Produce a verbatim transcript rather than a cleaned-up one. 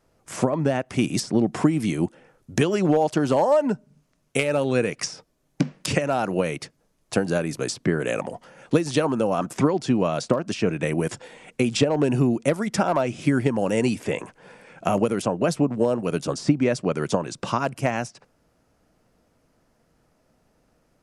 from that piece, a little preview, Billy Walters on analytics. Cannot wait. Turns out he's my spirit animal. Ladies and gentlemen, though, I'm thrilled to uh, start the show today with a gentleman who, every time I hear him on anything, uh, whether it's on Westwood One, whether it's on C B S, whether it's on his podcast,